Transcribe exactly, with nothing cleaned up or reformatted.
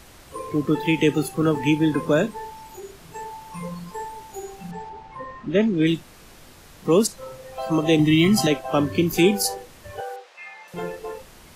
two to three tablespoons of ghee will require. Then we'll roast some of the ingredients like pumpkin seeds,